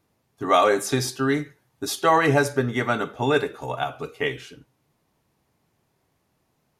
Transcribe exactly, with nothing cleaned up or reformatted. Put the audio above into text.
Throughout its history, the story has been given a political application.